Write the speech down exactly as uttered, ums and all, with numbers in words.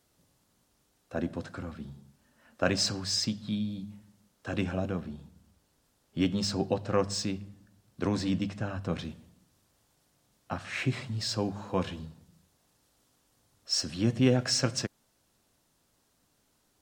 Tady podkroví, tady jsou sytí, tady hladoví. Jedni jsou otroci, druzí diktátoři. A všichni jsou choří. Svět je jak srdce,